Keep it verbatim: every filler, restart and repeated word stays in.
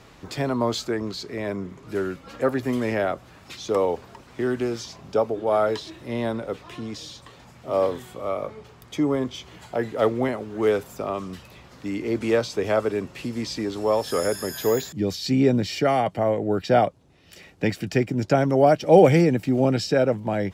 ten of most things, and they're everything they have. So here it is, double wise, and a piece of uh, two inch. I, I went with um, the A B S. They have it in P V C as well, so I had my choice. You'll see in the shop how it works out. Thanks for taking the time to watch. Oh, hey, and if you want a set of my